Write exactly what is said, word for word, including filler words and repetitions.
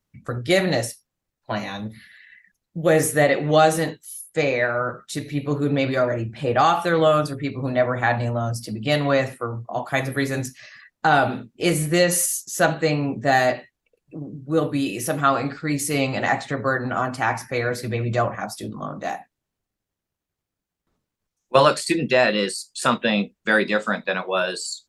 forgiveness plan was that it wasn't fair to people who maybe already paid off their loans or people who never had any loans to begin with for all kinds of reasons. Um, is this something that will be somehow increasing an extra burden on taxpayers who maybe don't have student loan debt? Well, look, student debt is something very different than it was